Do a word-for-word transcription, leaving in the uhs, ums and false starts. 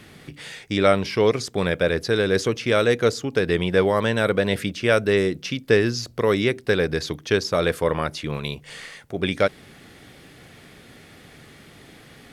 Ilan Șor spune pe rețelele sociale că sute de mii de oameni ar beneficia de, citez, proiectele de succes ale formațiunii. Publica